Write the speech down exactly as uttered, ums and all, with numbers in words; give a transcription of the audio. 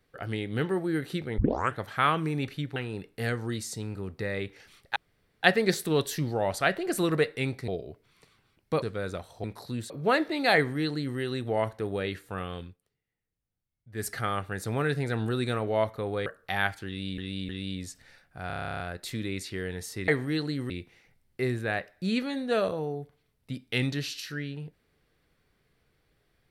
I mean, remember we were keeping track of how many people playing every single day. I think it's still too raw, so I think it's a little bit incomplete, but as a whole inclusive. One thing I really, really walked away from this conference, and one of the things I'm really going to walk away after these uh, two days here in the city, I really, really is that even though the industry